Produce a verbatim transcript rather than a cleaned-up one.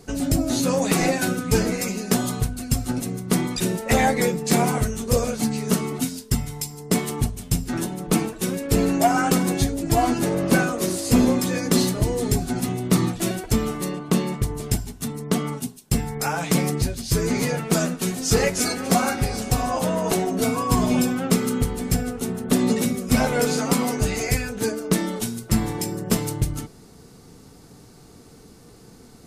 So heavy, air guitar and buzzkills. Why don't you wander down the subject road? I hate to say it, but six o'clock is long gone. Letters on the handbill.